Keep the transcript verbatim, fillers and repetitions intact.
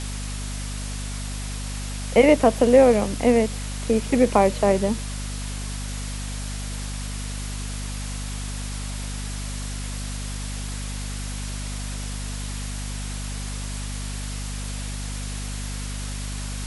Evet, hatırlıyorum. Evet, keyifli bir parçaydı.